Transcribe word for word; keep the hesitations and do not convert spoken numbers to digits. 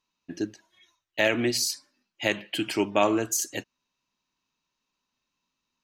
Hermes had to throw bullets at